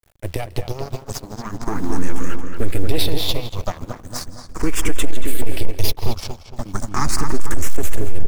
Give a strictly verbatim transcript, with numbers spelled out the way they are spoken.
Adaptability is more important than ever. When conditions change without notice, quick strategic thinking is crucial. And with obstacles consistently in